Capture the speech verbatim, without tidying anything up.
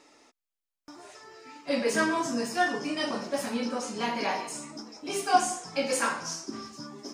Empezamos nuestra rutina con desplazamientos laterales. ¿Listos? Empezamos.